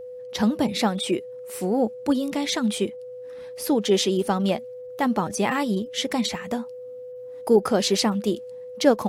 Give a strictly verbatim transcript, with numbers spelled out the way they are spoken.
成本上去，服务不应该上去。素质是一方面，但保洁阿姨是干啥的？顾客是上帝，这恐